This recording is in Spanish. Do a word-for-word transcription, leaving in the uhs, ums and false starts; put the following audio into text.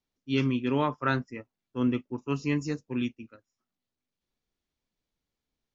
y emigró a Francia, donde cursó Ciencias Políticas.